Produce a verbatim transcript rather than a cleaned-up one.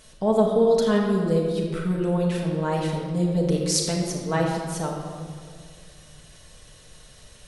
All the whole time you live, you purloin from life and live at the expense of life itself.